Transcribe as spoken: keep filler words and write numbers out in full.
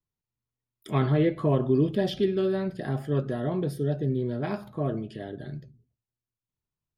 آنها یک کارگروه تشکیل دادند که افراد در آن به صورت نیمه وقت کار می‌کردند.